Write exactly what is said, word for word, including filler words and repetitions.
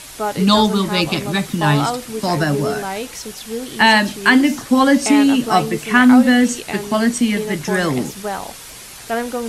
but it nor will they get recognised for their really work. Like, so it's really easy um, to use. And the quality and of the canvas, the quality of the drills. As well. Then I'm going